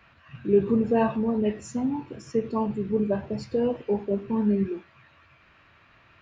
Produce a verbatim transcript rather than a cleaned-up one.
Le boulevard Mohammed cinq s'étend du boulevard Pasteur au rond-point Neymont.